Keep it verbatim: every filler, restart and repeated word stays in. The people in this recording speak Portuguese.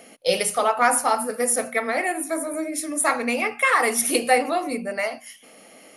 Eles colocam as fotos da pessoa, porque a maioria das pessoas a gente não sabe nem a cara de quem tá envolvido, né?